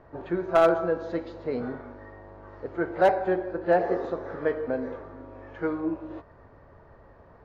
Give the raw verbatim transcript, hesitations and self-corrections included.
In two thousand sixteen, it reflected the decades of commitment to